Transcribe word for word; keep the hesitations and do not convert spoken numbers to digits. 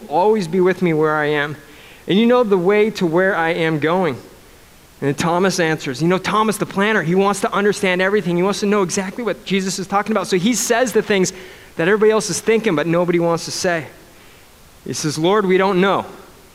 always be with me where I am. And you know the way to where I am going. And then Thomas answers. You know, Thomas the planner, he wants to understand everything. He wants to know exactly what Jesus is talking about. So he says the things that everybody else is thinking, but nobody wants to say. He says, Lord, we don't know.